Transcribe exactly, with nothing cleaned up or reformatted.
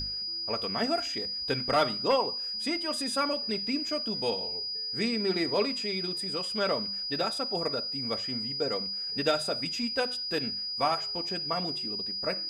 Ale to najhoršie, ten pravý gól, cítil si samotný tým, čo tu bol. Vy, milí voliči idúci so Smerom, nedá sa pohrdať tým vašim výberom. Nedá sa vyčítať ten váš počet mamutí, lebo tí pred,